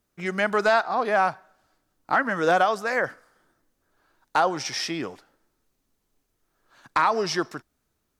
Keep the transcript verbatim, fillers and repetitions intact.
You remember that? Oh, yeah. I remember that. I was there. I was your shield. I was your protection.